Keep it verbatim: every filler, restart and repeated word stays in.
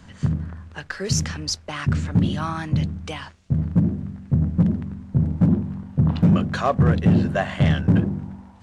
A curse comes back from beyond a death. Macabre is the hand.